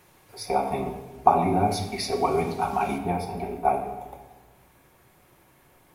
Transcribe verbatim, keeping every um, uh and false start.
Se hacen pálidas y se vuelven amarillas en el tallo.